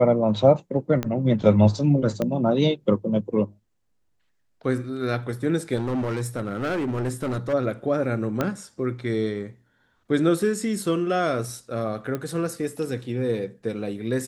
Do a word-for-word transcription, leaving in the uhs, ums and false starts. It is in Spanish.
Para lanzar, creo que no, mientras no estés molestando a nadie, creo que no hay problema. Pues la cuestión es que no molestan a nadie, molestan a toda la cuadra nomás, porque, pues no sé si son las, ah, creo que son las fiestas de aquí de, de la iglesia.